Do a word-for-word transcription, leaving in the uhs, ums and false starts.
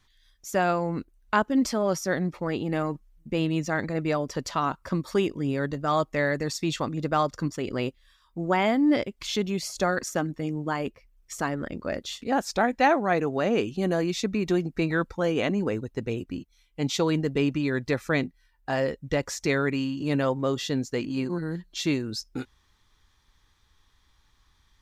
So up until a certain point, you know, babies aren't going to be able to talk completely or develop their, their speech won't be developed completely. When should you start something like sign language? Yeah, start that right away. You know, you should be doing finger play anyway with the baby and showing the baby your different uh, dexterity, you know, motions that you mm-hmm. choose.